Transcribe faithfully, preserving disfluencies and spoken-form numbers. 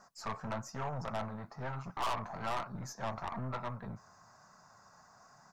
Zur Finanzierung seiner militärischen Abenteuer ließ er unter anderem den